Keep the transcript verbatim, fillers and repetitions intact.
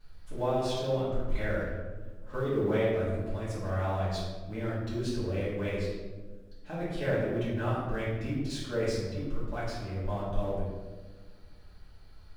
While still unprepared, hurried away by the complaints of our allies, we are induced to lay it waste. Have a care that we do not bring deep disgrace and deep perplexity upon Poland.